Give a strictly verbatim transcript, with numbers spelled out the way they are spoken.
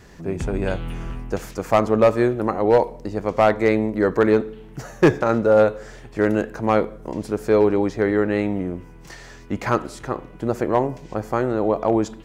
So yeah, the, the fans will love you no matter what. If you have a bad game, you're brilliant. And uh, if you're in it, come out onto the field, you always hear your name. You you can't, can't do nothing wrong, I find. I always